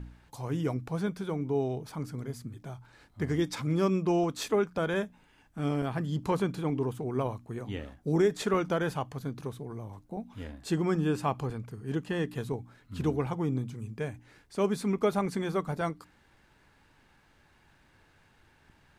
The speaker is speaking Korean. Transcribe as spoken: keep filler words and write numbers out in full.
거의 영 퍼센트 정도 상승을 했습니다. 근데 그게 작년도 칠월 달에 한 이 퍼센트 정도로서 올라왔고요. 예. 올해 칠월 달에 사 퍼센트로서 올라왔고 예. 지금은 이제 사 퍼센트 이렇게 계속 기록을 음. 하고 있는 중인데 서비스 물가 상승에서 가장